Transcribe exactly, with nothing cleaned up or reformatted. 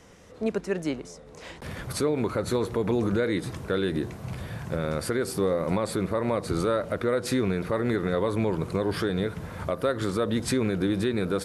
не подтвердились. В целом бы хотелось поблагодарить, коллеги, средства массовой информации за оперативное информирование о возможных нарушениях, а также за объективное доведение до